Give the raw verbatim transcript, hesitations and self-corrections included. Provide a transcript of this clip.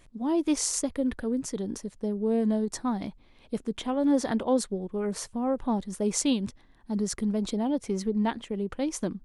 Why this second coincidence if there were no tie? If the Challoners and Oswald were as far apart as they seemed, and as conventionalities would naturally place them?